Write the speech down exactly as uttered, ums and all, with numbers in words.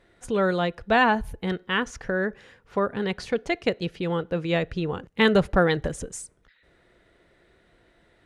Counselor like Beth and ask her for an extra ticket if you want the V I P one. End of parenthesis.